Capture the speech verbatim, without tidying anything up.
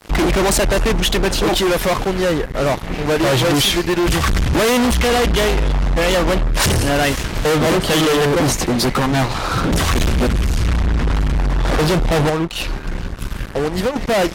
Il commence à taper, bouge tes bâtiments. Ok, il va falloir qu'on y aille. Alors, on va aller ah, essayer de déloger. Why in skylight, guy? Yeah, yeah, one. Yeah, right. Euh, Warlock, il y a East in the corner. Vas-y, on prend Warlock. On y va ou pas?